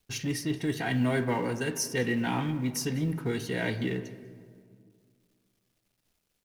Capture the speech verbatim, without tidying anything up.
schließlich durch einen Neubau ersetzt, der den Namen Vizelin-Kirche erhielt.